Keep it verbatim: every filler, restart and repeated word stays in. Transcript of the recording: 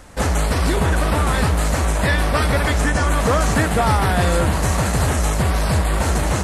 You win it for the line. And I'm going to mix it down on the first time.